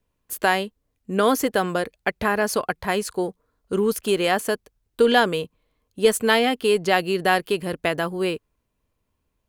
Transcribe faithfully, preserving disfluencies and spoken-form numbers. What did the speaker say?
ژتائے نو ستمبر اٹھارہ سو اٹھایس کو روس کی ریاست تُلّا میں یسنایا کے جاگیردار کے گھر پیدا ہوئے ۔